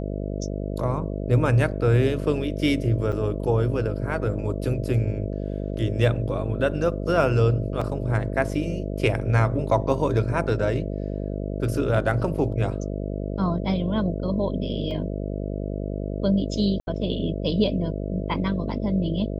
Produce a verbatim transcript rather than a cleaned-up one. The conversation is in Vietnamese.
Có, nếu mà nhắc tới Phương Mỹ Chi thì vừa rồi cô ấy vừa được hát ở một chương trình kỷ niệm của một đất nước rất là lớn, và không phải ca sĩ trẻ nào cũng có cơ hội được hát ở đấy. Thực sự là đáng khâm phục nhỉ. Ờ, đây đúng là một cơ hội để ờ, Phương Mỹ Chi có thể thể hiện được khả năng của bản thân mình ấy.